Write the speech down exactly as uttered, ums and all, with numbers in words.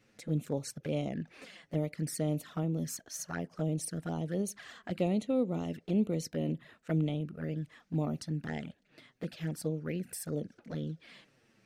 to enforce the ban. There are concerns homeless cyclone survivors are going to arrive in Brisbane from neighbouring Moreton Bay. The council recently